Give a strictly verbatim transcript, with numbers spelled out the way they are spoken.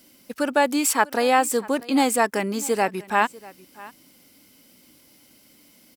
बेफोरबादि सात्राया जोबोद इनाय जागोन निजिरा बिफा.